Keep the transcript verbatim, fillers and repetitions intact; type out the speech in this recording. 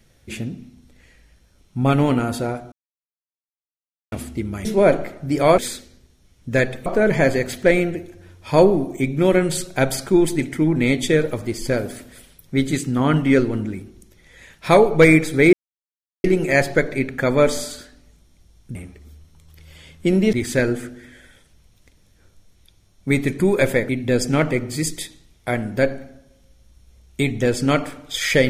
Manonasa of the mind. In this work, the author that author has explained how ignorance obscures the true nature of the self, which is non-dual only. How by its veiling aspect it covers it. In the self, with two effects, it does not exist and that it does not shine.